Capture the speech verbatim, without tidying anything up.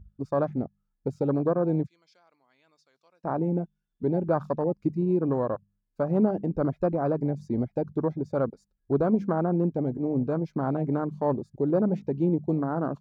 لصالحنا، بس لمجرد إن في مشاعر معينة سيطرت علينا بنرجع خطوات كتير لورا. فهنا أنت محتاج علاج نفسي، محتاج تروح لثيرابيست، وده مش معناه إن أنت مجنون، ده مش معناه جنان خالص. كلنا محتاجين يكون معانا